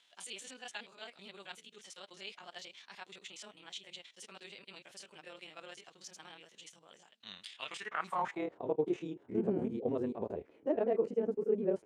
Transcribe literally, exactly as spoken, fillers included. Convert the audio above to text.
Asi jestli jsem to teda správně pochopila, tak oni nebudou v rámci té tour cestovat pouze jejich avataři a chápu, že už nejsou nejmladší, takže to si pamatuju, že i moji profesorku na biologii nebavilo jezdit autobusem s náma na výlety, protože z toho volali záda. Hmm. Ale prostě ty právní fanoušky a potěší, že tam uvidí omlazený avatary. To je pravda, jako určitě na to spoustu lidí vyrost.